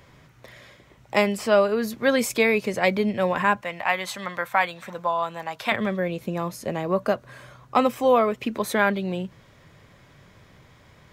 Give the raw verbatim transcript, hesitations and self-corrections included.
And so it was really scary because I didn't know what happened. I just remember fighting for the ball, and then I can't remember anything else, and I woke up on the floor with people surrounding me.